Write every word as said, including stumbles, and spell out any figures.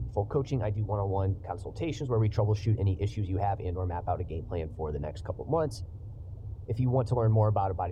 full coaching. I do one-on-one consultations where we troubleshoot any issues you have and or map out a game plan for the next couple of months. If you want to learn more about a body